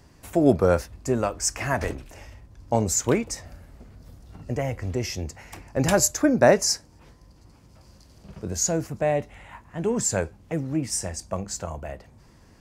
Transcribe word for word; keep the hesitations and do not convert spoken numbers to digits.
four berth deluxe cabin, ensuite and air conditioned, and has twin beds with a sofa bed and also a recessed bunk style bed.